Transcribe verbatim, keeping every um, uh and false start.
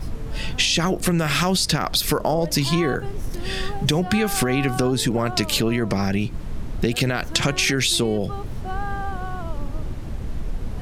Shout from the housetops for all to hear. Don't be afraid of those who want to kill your body. They cannot touch your soul.